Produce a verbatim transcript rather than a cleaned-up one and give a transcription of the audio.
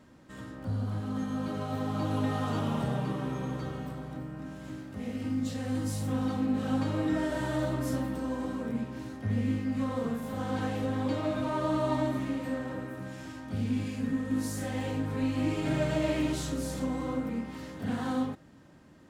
Sang creation story now.